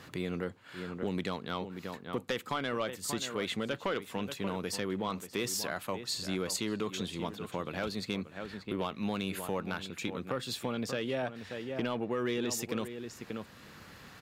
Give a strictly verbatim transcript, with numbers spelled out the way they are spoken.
be another, be another one we don't know. One we don't know. But they've kind of arrived at a situation where they're quite upfront. You know, they say we want this. Our focus is the U S C reductions. We want an affordable housing scheme. We want money for the National Treatment Purchase Fund. And they say, yeah, you know, but we're realistic enough.